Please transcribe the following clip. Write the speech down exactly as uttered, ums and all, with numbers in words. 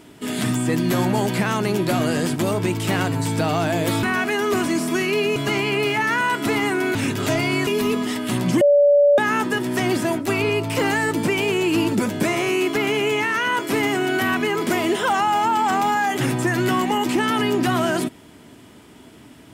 Said no more counting dollars, we'll be counting stars. I've been losing sleep, I've been lately dreaming about the things that we could be. But baby, I've been, I've been praying hard. Said no more counting dollars.